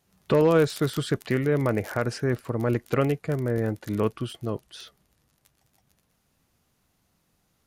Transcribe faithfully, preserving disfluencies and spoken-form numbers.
Todo esto es susceptible de manejarse de forma electrónica mediante Lotus Notes.